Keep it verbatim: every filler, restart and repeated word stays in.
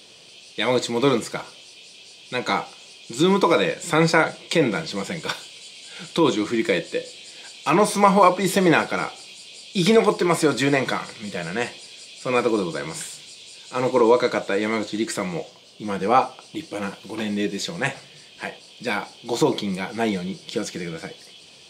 山口戻るんですか。なんかズームとかで三者見談しませんか。当時を振り返って、あのスマホアプリセミナーから生き残ってますよじゅうねんかんみたいなね、そんなところでございます。あの頃若かった山口陸さんも今では立派なご年齢でしょうね。はい、じゃあ誤送金がないように気をつけてください。